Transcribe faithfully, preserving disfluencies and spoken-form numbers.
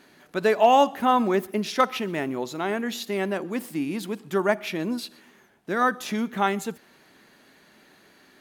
But they all come with instruction manuals, and I understand that with these, with directions, there are two kinds of